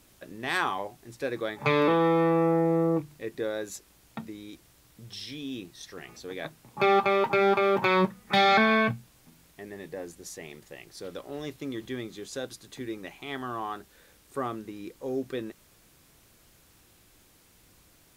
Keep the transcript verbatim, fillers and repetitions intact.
But now, instead of going, it does the G string. So we got, and then it does the same thing. So the only thing you're doing is you're substituting the hammer-on from the open